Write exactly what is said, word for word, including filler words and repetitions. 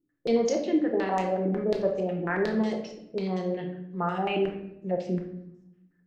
In addition to that, I remember that the environment in my nursing